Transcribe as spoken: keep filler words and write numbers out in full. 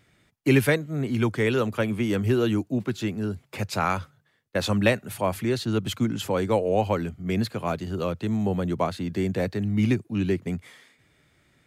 Elefanten i lokalet omkring V M hedder jo ubetinget Katar, der som land fra flere sider beskyldes for ikke at overholde menneskerettigheder, og det må man jo bare sige, det er endda den milde udlægning.